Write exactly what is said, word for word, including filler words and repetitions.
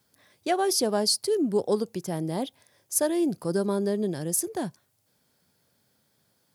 Yavaş yavaş tüm bu olup bitenler sarayın kodamanlarının arasında